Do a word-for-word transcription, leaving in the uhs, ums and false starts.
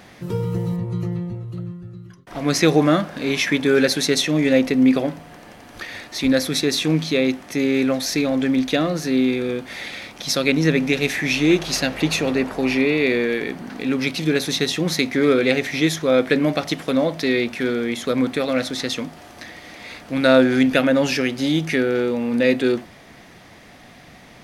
Alors moi c'est Romain et je suis de l'association United Migrants. C'est une association qui a été lancée en deux mille quinze et euh, qui s'organise avec des réfugiés qui s'impliquent sur des projets. Euh, et l'objectif de l'association, c'est que les réfugiés soient pleinement partie prenante et qu'ils soient moteurs dans l'association. On a une permanence juridique, on aide